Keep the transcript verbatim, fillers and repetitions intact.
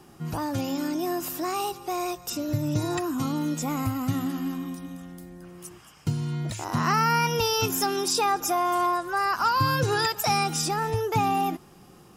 Probably on your flight back to your hometown. I need some shelter of my own protection, babe.